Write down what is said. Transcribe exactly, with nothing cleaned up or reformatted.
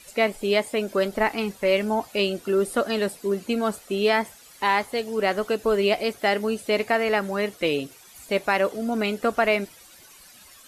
García se encuentra enfermo e incluso en los últimos días ha asegurado que podría estar muy cerca de la muerte. Se paró un momento para